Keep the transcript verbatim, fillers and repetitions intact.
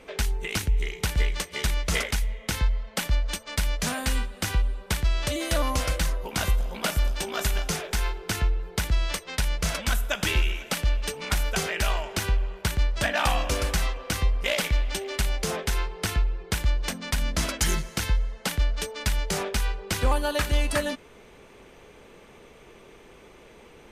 All the day telling